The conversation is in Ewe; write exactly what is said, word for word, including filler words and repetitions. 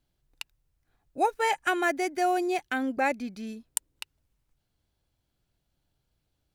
Woƒe amadedewo nye aŋgbaɖiɖi.